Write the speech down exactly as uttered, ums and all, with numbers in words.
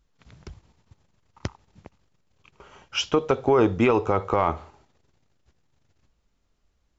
Что такое Белка Ка?